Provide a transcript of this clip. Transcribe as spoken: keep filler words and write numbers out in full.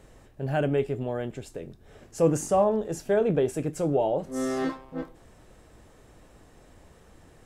and how to make it more interesting. So the song is fairly basic. It's a waltz.